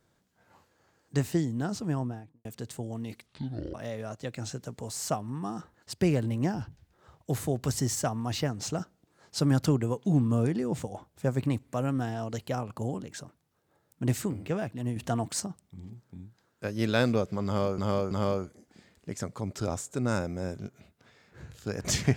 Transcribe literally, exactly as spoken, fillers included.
Det fina som jag har märkt efter två nykter är ju att jag kan sätta på samma spelningar och få precis samma känsla som jag trodde var omöjlig att få. För jag förknippade med att dricka alkohol liksom. Men det funkar verkligen utan också. Mm, mm. Jag gillar ändå att man hör, hör, hör liksom kontrasten här med Fredrik